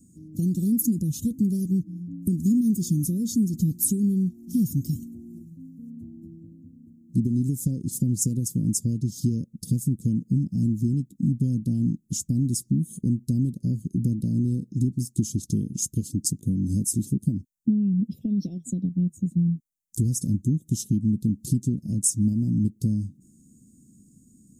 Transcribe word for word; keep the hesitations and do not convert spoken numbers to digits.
wann Grenzen überschritten werden und wie man sich in solchen Situationen helfen kann. Liebe Niloufer, ich freue mich sehr, dass wir uns heute hier treffen können, um ein wenig über dein spannendes Buch und damit auch über deine Lebensgeschichte sprechen zu können. Herzlich willkommen. Moin, ich freue mich auch sehr, dabei zu sein. Du hast ein Buch geschrieben mit dem Titel Als Mama mit der